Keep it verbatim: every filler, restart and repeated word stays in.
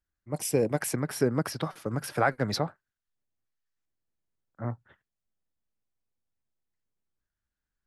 ماكس ماكس ماكس ماكس تحفه، ماكس في العجمي صح؟ اه.